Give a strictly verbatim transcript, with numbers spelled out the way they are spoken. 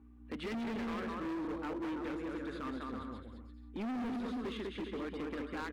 A genuine and honest move will outweigh dozens of dishonest ones. Even when suspicious people are taken aback